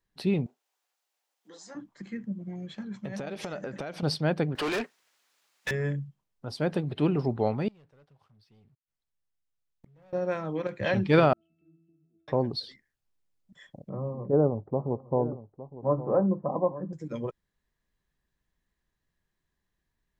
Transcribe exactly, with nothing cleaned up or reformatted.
تيم. بالظبط كده، ما انا مش عارف انت ماله. عارف انا انت عارف انا سمعتك بتقول ايه؟ إيه؟ انا سمعتك بتقول أربعمية وتلاتة وخمسين. لا لا، انا بقول لك عشان ألف كده خالص. اه. كده انا متلخبط خالص. هو السؤال مصعبة في حتة الأمراض.